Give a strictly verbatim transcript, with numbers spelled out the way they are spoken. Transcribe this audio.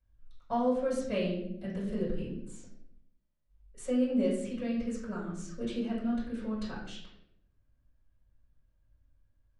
all for Spain and the Philippines." Saying this, he drained his glass, which he had not before touched.